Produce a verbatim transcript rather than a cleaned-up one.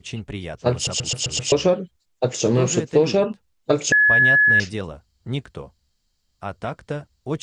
Очень приятного сопутствия. Понятное дело, никто. А так-то очень